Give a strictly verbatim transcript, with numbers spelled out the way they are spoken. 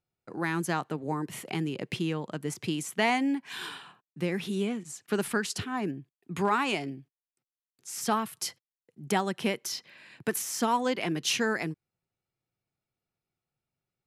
rounds out the warmth and the appeal of this piece. Then there he is for the first time. Brian, soft, delicate, but solid and mature and